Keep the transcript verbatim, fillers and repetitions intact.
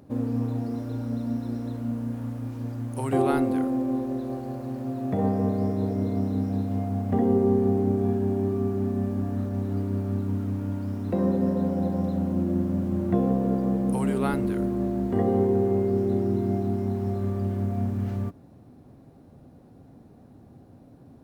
Oleolander. Oleolander.